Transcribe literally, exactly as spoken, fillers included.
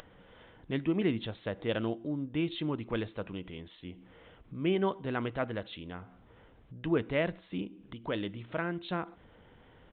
Nel duemiladiciassette erano un decimo di quelle statunitensi, meno della metà della Cina, due terzi di quelle di Francia